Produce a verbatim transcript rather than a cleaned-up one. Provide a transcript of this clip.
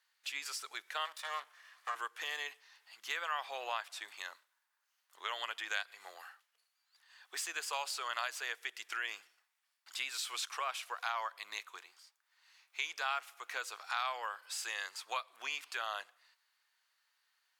Jesus, that we've come to him, we've repented, and given our whole life to him. We don't want to do that anymore. We see this also in Isaiah fifty-three. Jesus was crushed for our iniquities. He died because of our sins, what we've done